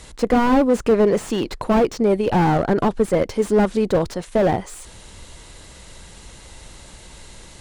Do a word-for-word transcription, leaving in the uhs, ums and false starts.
Tagai was given a seat quite near the Earl and opposite his lovely daughter Phyllis.